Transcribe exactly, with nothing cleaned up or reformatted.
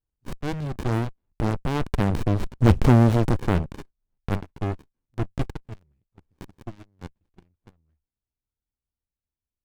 Immediately, by both cases, the tools of defense, and of course, the big enemy of the Sicilian Medici family.